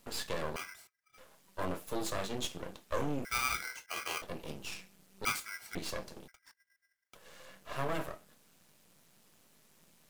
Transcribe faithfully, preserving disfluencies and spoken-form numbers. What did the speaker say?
a scale on a full-size instrument only an inch, three centimeters. However,